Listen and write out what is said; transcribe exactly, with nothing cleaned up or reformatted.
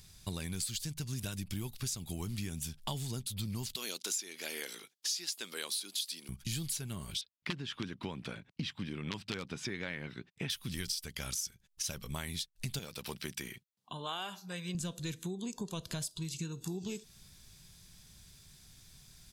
Além na sustentabilidade e preocupação com o ambiente, ao volante do novo Toyota C H R. Se esse também é o seu destino, junte-se a nós. Cada escolha conta. E escolher o novo Toyota C H R é escolher destacar-se. Saiba mais em toyota ponto pt. Olá, bem-vindos ao Poder Público, o podcast Política do Público.